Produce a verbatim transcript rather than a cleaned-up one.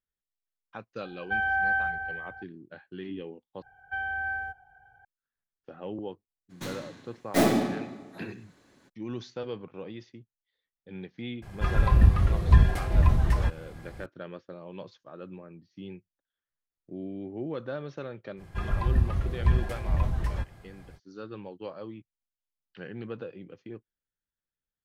حتى لو أنت سمعت عن الجامعات الأهلية والخاصة، فهو بدأت تطلع بيانات يقولوا السبب الرئيسي إن في مثلا نقص في عدد آه، دكاترة مثلا، أو نقص في عدد مهندسين. وهو ده مثلا كان معمول، المفروض يعملوا جامعة واحدة جامعتين، بس زاد الموضوع قوي لأن بدأ يبقى فيه